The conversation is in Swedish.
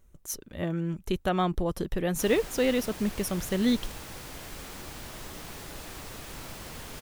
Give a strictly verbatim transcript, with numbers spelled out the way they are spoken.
um, tittar man på typ hur den ser ut så är det ju så att mycket som ser likt